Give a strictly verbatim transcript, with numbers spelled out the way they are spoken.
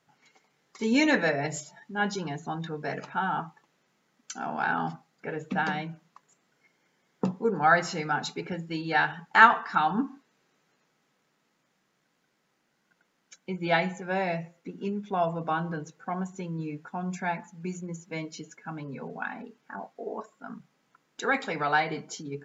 the universe nudging us onto a better path. Oh, wow. Got to say, wouldn't worry too much because the uh, outcome is the Ace of Earth, the inflow of abundance, promising you contracts, business ventures coming your way. How awesome. Directly related to your